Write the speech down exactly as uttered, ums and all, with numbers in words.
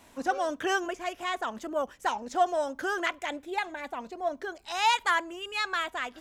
ชั่วโมงครึ่งไม่ใช่แค่สองชั่วโมงสองชั่วโมงครึ่งนัดกันเที่ยงมาสองชั่วโมงครึ่งเอ๊ะตอนนี้เนี่ยมาสาย